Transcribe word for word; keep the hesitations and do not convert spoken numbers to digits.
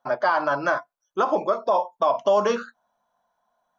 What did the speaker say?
ถานการณ์นั้นน่ะแล้วผมก็ตอบตอบโต้ด้วย